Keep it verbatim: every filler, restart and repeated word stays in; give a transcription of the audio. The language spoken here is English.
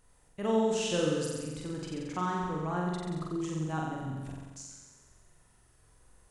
It all shows the futility of trying to arrive at a conclusion without known facts.